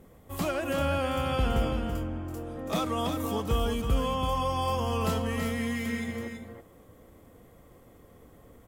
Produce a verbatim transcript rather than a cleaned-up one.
خدای دو